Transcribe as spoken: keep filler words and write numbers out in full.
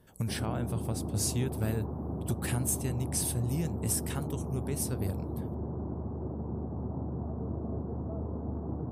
und schau einfach, was passiert, weil du kannst ja nichts verlieren. Es kann doch nur besser werden.